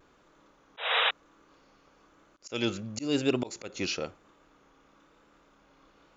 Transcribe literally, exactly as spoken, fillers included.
салют сделай sberbox потише